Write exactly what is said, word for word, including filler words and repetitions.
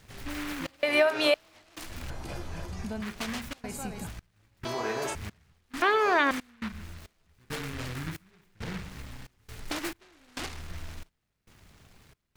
Me dio miedo. Donde está más suavecito. Ah.